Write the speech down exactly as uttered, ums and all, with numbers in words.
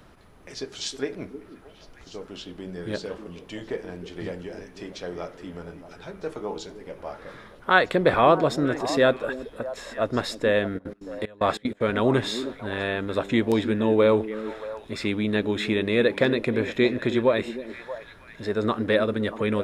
Is it frustrating? Because obviously being there yourself, yeah. when you do get an injury and, you, and it takes out that team in, and, and how difficult is it to get back in? Ah, it can be hard. Listen, to say I'd, I'd, I'd missed um, last week for an illness. Um, there's a few boys we know well. You see wee niggles here and there. It can, it can be frustrating because you want to. I say there's nothing better than when you're playing all